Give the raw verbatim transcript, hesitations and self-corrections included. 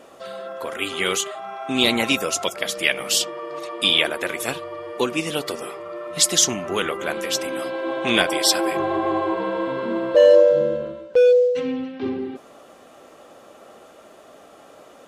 corrillos, ni añadidos podcastianos. Y al aterrizar, olvídelo todo. Este es un vuelo clandestino. Nadie sabe.